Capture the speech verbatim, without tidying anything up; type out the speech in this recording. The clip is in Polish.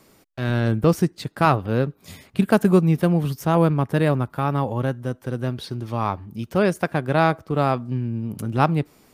dosyć ciekawy. Kilka tygodni temu wrzucałem materiał na kanał o Red Dead Redemption dwa i to jest taka gra, która dla mnie